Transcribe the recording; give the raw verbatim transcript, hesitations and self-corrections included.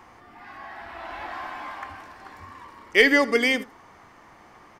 If you believe